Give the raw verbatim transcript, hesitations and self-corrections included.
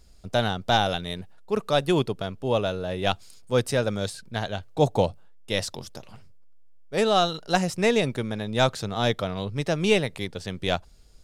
on tänään päällä, niin kurkkaa YouTuben puolelle ja voit sieltä myös nähdä koko keskustelun. Meillä on lähes neljänkymmenen jakson aikana ollut mitä mielenkiintoisimpia